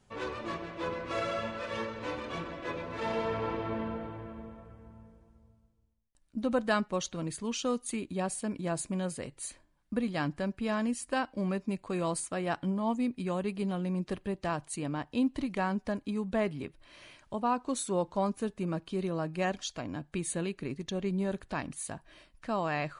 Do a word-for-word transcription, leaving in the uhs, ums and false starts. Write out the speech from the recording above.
Dobar dan, poštovani slušaoci, ja sam Jasmina Zec. Briljantan pijanista, umetnik koji osvaja novim i originalnim interpretacijama, intrigantan i ubedljiv. Ovako su o koncertima Kirila Gershtajna pisali kritičari New York Timesa. Kao eho